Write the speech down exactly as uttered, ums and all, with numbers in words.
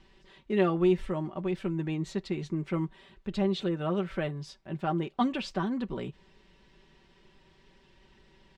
you know, away from away from the main cities and from potentially their other friends and family, understandably.